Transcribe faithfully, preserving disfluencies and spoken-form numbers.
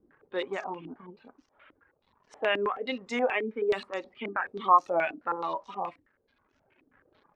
but yeah, oh, on top. So I didn't do anything yesterday. I just came back from Harper at about half